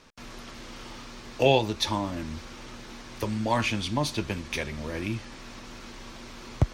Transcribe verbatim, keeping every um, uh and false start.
All the time, the Martians must have been getting ready.